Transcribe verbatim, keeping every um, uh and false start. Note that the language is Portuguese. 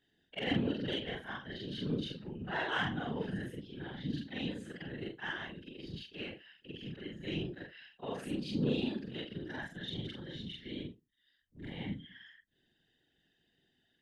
É muito bem levado, a gente não tipo, vai lá, não, vou fazer isso aqui, não, a gente pensa cada detalhe, o que a gente quer, o que representa, qual o sentimento que aquilo traz pra gente quando a gente vê, né?